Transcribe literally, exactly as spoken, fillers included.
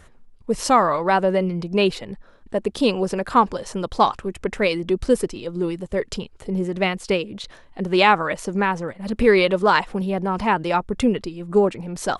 with sorrow rather than indignation, that the king was an accomplice in the plot which betrayed the duplicity of Louis the Thirteenth in his advanced age, and the avarice of Mazarin at a period of life when he had not had the opportunity of gorging himself